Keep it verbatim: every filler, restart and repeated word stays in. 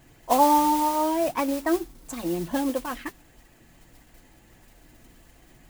โอ้ยอันนี้ต้องจ่ายเงินเพิ่มหรือเปล่าคะ